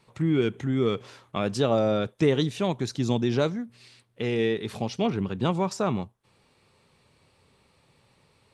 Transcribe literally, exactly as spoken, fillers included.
plus, plus euh, on va dire, euh, terrifiant que ce qu'ils ont déjà vu. Et, et franchement, j'aimerais bien voir ça, moi.